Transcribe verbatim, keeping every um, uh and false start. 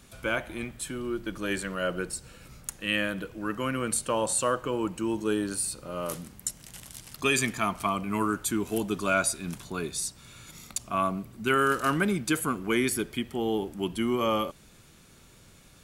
back into the glazing rabbets, and we're going to install Sarco dual glaze um, glazing compound in order to hold the glass in place. Um, there are many different ways that people will do a